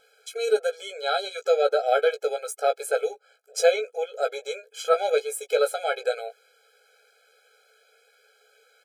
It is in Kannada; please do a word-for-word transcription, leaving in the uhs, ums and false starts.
ಕಾಶ್ಮೀರದಲ್ಲಿ ನ್ಯಾಯಯುತವಾದ ಆಡಳಿತವನ್ನು ಸ್ಥಾಪಿಸಲು ಝೈನ್ ಉಲ್ ಅಬಿದಿನ್ ಶ್ರಮವಹಿಸಿ ಕೆಲಸ ಮಾಡಿದನು.